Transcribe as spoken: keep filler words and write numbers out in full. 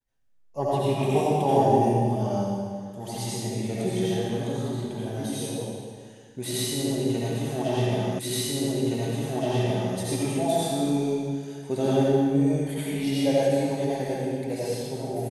Un petit peu trop de temps, mais bon, euh, pour le système éducatif, j'aimerais peut-être un petit peu ton avis sur le système éducatif en général. Le système éducatif en général. Est-ce que tu penses qu'il faudrait mieux privilégier la théorie académique classique pour